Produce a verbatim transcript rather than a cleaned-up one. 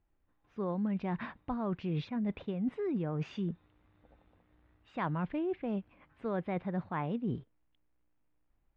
琢磨着报纸上的填字游戏。小猫菲菲坐在他的怀里。